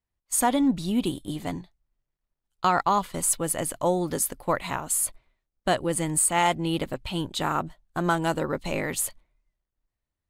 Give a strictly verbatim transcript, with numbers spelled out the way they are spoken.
sudden beauty even. Our office was as old as the courthouse, but was in sad need of a paint job, among other repairs.